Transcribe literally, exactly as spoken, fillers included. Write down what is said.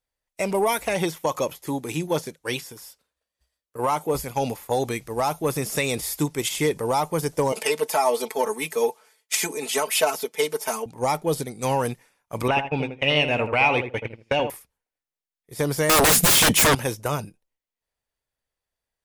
And Barack had his fuck-ups too, but he wasn't racist. Barack wasn't homophobic. Barack wasn't saying stupid shit. Barack wasn't throwing paper towels in Puerto Rico, shooting jump shots with paper towels. Barack wasn't ignoring a black woman's hand at a rally for himself. You see what I'm saying? That's the shit Trump has done.